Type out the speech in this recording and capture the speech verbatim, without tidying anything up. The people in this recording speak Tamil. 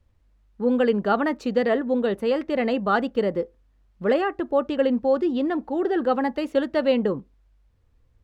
உங்களின் கவனச்சிதறல் உங்கள் செயல்திறனை பாதிக்கிறது. விளையாட்டுப் போட்டிகளின் போது இன்னும் கூடுதல் கவனத்தை செலுத்த வேண்டும்.